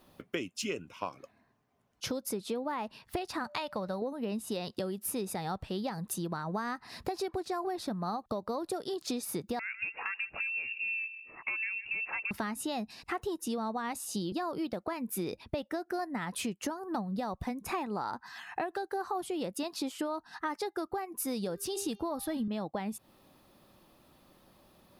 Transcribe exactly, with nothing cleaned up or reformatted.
被践踏了。除此之外，非常爱狗的翁仁贤有一次想要培养吉娃娃，但是不知道为什么狗狗就一直死掉。发现他替吉娃娃洗药浴的罐子被哥哥拿去装农药喷菜了，而哥哥后续也坚持说啊，这个罐子有清洗过，所以没有关系。